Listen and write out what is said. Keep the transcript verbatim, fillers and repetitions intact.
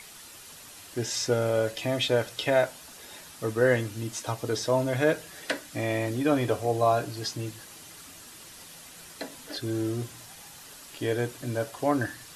This uh, camshaft cap or bearing meets top of the cylinder head, and you don't need a whole lot. You just need to get it in that corner.